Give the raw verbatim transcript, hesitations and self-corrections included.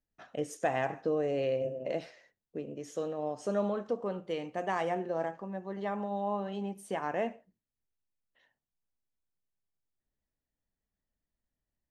esperto e quindi sono, sono molto contenta. Dai, allora, come vogliamo iniziare?